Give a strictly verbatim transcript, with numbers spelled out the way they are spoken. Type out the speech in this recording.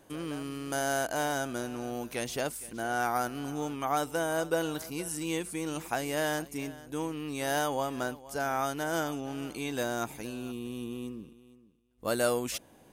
فلما آمنوا كشفنا عنهم عذاب الخزي في الحياة الدنيا ومتعناهم إلى حين ولو